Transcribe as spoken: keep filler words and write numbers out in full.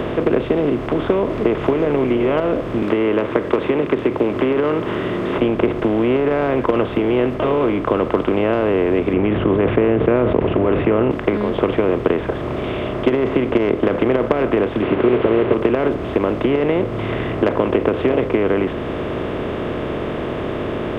Las apelaciones dispuso eh, fue la nulidad de las actuaciones que se cumplieron sin que estuviera en conocimiento y con oportunidad de, de esgrimir sus defensas o su versión el consorcio de empresas. Quiere decir que la primera parte de la solicitud de nuestra medida cautelar se mantiene, las contestaciones que realizamos